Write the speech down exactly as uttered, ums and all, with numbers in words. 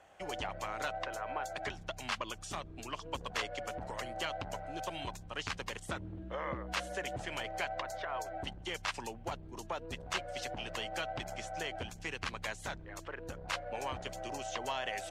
ويا بارات سلامات أكلت أم بلقصات ملخبطة بكبت كوعنجات بطني طمت طرشت برسات السرق في مايكات باتشاوت في الجيب فلوات جروبات بتجيك في شكل ضيقات بتقيس ليك الفرد مقاسات يا فردة مواقف دروس شوارع